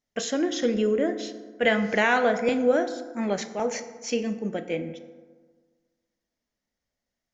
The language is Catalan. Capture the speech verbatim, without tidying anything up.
Les persones són lliures per a emprar les llengües en les quals siguen competents.